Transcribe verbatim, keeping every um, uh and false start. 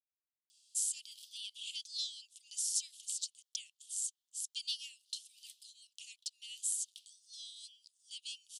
suddenly and headlong from the surface to the depths, spinning out from their compact mass a long, living